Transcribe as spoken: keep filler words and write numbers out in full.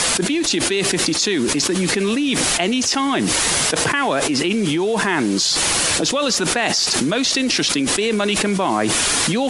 The beauty of Beer fifty-two is that you can leave any time. The power is in your hands. As well as the best, most interesting beer money can buy, your